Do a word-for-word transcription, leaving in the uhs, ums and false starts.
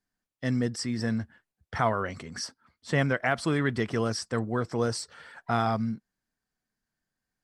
and midseason power rankings. Sam, they're absolutely ridiculous. They're worthless. Um,